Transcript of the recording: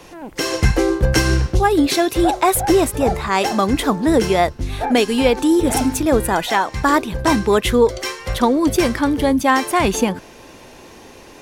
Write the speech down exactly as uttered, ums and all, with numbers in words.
欢迎收听 S B S 电台萌宠乐园，每个月第一个星期六早上八点半播出。宠物健康专家在线。